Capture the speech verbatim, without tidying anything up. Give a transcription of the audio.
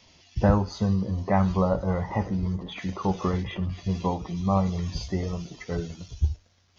Belson and Gambler are a heavy industry corporation involved in mining, steel and petroleum.